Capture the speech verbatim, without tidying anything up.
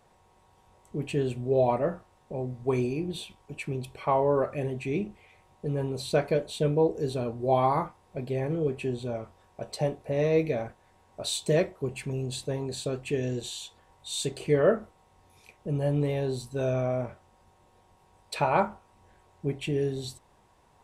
which is water, or waves, which means power or energy. And then the second symbol is a wa, again, which is a, a tent peg, a, a stick, which means things such as secure. And then there's the ta, which is